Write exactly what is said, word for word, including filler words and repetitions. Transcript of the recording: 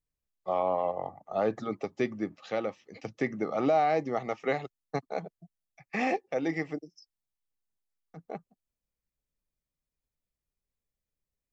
اه قالت له انت بتكذب خلف، انت بتكذب، قال لها عادي ما احنا في رحله. خليكي في نفس.